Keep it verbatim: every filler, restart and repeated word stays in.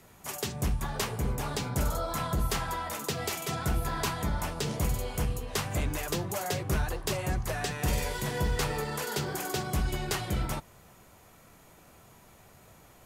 Ain't never worry about a damn thing.